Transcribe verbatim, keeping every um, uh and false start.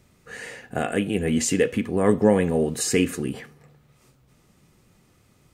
Uh, you know, you see that people are growing old safely.